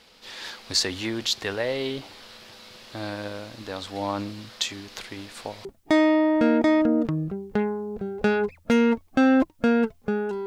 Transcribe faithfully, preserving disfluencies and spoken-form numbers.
with a huge delay. Uh, there's one, two, three, four.